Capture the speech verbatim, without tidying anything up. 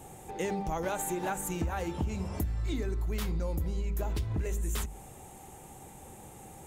Emperor Selassie I King, Hail Queen Omega, bless the